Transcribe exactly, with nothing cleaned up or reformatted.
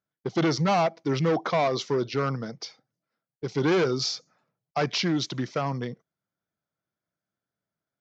If it is not, there's no cause for adjournment. If it is, I choose to be founding.